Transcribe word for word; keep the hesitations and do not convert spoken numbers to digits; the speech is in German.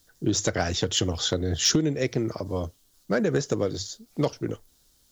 Österreich hat schon noch seine schönen Ecken, aber mein, der Westerwald ist noch schöner.